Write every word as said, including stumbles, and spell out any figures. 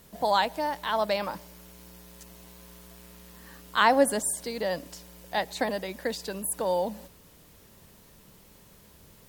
Opelika, Alabama. I was a student at Trinity Christian School.